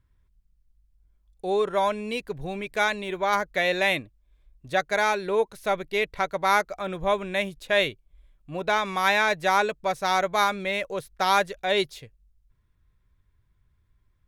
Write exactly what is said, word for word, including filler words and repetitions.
ओ रॉन्नीक भूमिका निर्वाह कयलनि, जकरा लोकसभके ठकबाक अनुभव नहि छै मुदा मायाजाल पसारबामे ओस्ताज अछि।